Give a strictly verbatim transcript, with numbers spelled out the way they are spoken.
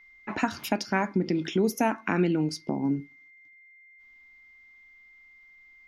Pachtvertrag mit dem Kloster Amelungsborn.